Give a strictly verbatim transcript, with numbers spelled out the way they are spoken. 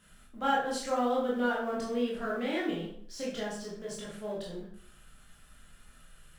But Estrella would not want to leave her mammy, suggested Mister Fulton.